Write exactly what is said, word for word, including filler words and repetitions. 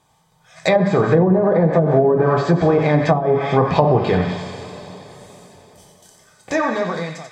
Answer, they were never anti-war, they were simply anti-Republican. They were never anti-